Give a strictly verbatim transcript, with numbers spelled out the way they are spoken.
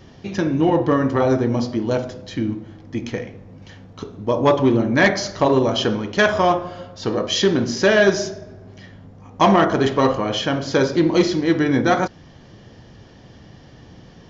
eaten nor burned, rather they must be left to decay. But what do we learn next? Kalil Hashem Likecha. So Rab Shimon says, Amar Kadosh Baruch Hu, Hashem says, Im oisim ibrin nedachas.